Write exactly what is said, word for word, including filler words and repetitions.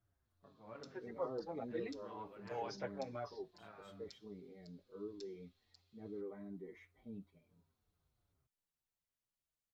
No, está como más, especially in early Netherlandish painting.